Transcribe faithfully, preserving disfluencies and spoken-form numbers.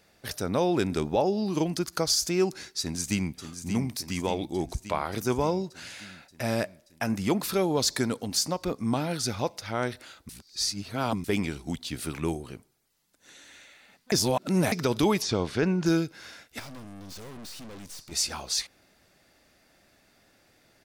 en al in de wal rond het kasteel. Sindsdien noemt die wal ook Paardenwal. Uh, en die jonkvrouw was kunnen ontsnappen, maar ze had haar sigaarvingerhoedje verloren. En als ik dat ooit zou vinden, ja, dan zou er misschien wel iets speciaals